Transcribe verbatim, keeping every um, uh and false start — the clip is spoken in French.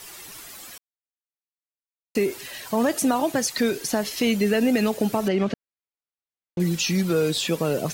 C'est... En fait, c'est marrant parce que ça fait des années maintenant qu'on parle d'alimentation sur YouTube, sur Instagram.